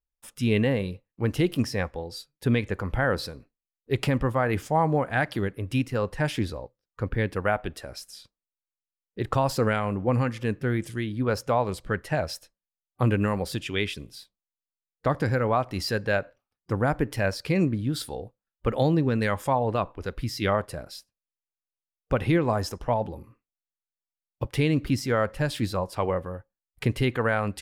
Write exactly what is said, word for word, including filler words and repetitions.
D N A when taking samples to make the comparison. It can provide a far more accurate and detailed test result compared to rapid tests. It costs around one hundred thirty-three U S dollars per test under normal situations. Doctor Herawati said that the rapid tests can be useful, but only when they are followed up with a P C R test. But here lies the problem. Obtaining P C R test results, however, can take around